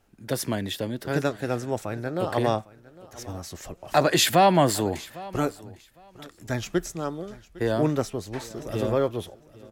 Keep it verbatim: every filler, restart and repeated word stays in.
Das meine ich damit halt. Okay, dann, okay, dann sind wir auf einen Nenner, okay. aber das war das so voll oft. Aber ich war mal so. Oder, dein Spitzname, ja. ohne dass du das wusstest, also ja. weil du das